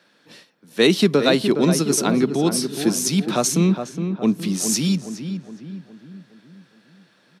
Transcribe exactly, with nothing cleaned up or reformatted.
welche Bereiche, welche Bereiche unseres Angebots für Sie passen und wie Sie